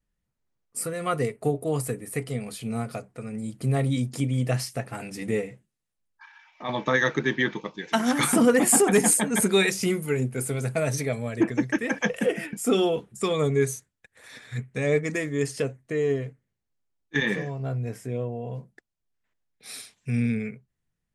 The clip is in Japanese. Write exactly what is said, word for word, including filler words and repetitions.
それまで高校生で世間を知らなかったのに、いきなり生きり出した感じで、あの、大学デビューとかってやつですああ、か？そうです、そうです。すごいシンプルに言ってすみません、話が回りくどくて。そう、そうなんです。大学デビューしちゃって、ええ。そうなんですよ。うん。